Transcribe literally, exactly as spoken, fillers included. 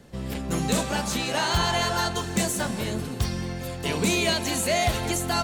Não deu pra tirar ela do pensamento. Eu ia dizer que estava